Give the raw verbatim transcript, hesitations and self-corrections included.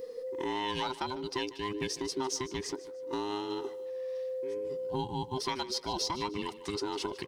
Uh, I alla fall om du tänker businessmässigt liksom. Uh, och, och, och så kan du skapa samarbete och sådana saker.